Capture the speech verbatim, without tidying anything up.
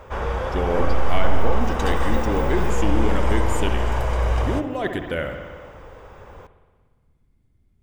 George, I'm going to take you to a big zoo in a big city. You'll like it there.